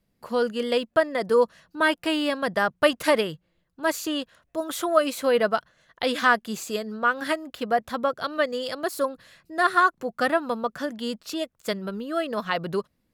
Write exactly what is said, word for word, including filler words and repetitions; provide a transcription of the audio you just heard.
ꯈꯣꯜꯒꯤ ꯂꯩꯄꯟ ꯑꯗꯨ ꯃꯥꯏꯀꯩ ꯑꯃꯗ ꯄꯩꯊꯔꯦ꯫ ꯃꯁꯤ ꯄꯨꯡꯁꯣꯏ ꯁꯣꯏꯔꯕ, ꯑꯩꯍꯥꯛꯀꯤ ꯁꯦꯟ ꯃꯥꯡꯍꯟꯈꯤꯕ ꯊꯕꯛ ꯑꯃꯅꯤ ꯑꯃꯁꯨꯡ ꯅꯍꯥꯛꯄꯨ ꯀꯔꯝꯕ ꯃꯈꯜꯒꯤ ꯆꯦꯛ ꯆꯟꯕ ꯃꯤꯑꯣꯏꯅꯣ ꯍꯥꯏꯕꯗꯨ